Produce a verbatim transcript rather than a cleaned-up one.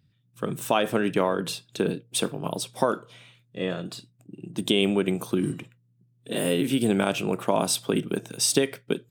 from five hundred yards to several miles apart. And the game would include, if you can imagine lacrosse played with a stick, but